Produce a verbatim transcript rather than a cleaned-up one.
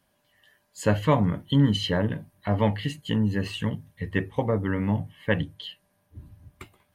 Sa forme initiale, avant christianisation, était probablement phallique.